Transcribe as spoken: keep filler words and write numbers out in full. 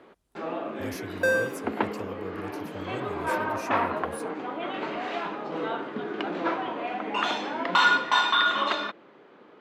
Наша делегация хотела бы обратить внимание на следующие вопросы.